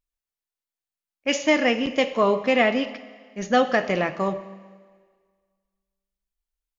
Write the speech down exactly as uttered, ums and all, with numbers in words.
Ezer egiteko aukerarik ez daukatelako.